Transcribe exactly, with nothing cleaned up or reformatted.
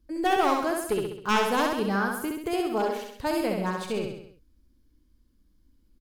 પંદર ઓગસ્ટે આઝાદીના સિત્તેર વર્ષ થઈ રહ્યા છે.